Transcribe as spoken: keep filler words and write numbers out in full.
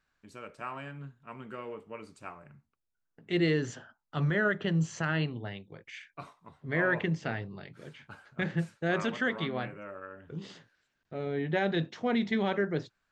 You said Italian. I'm gonna go with what is Italian? It is American Sign Language. Oh, American oh. Sign Language. That's I a went the tricky wrong way one. there. Uh, you're down to twenty-two hundred with